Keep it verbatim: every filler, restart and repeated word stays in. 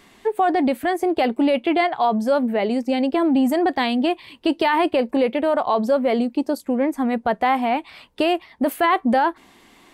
For the difference in calculated and observe values, यानी कि हम रीज़न बताएंगे कि क्या है कैलकुलेटेड और ऑब्जर्व वैल्यू की। तो स्टूडेंट्स हमें पता है कि द फैक्ट द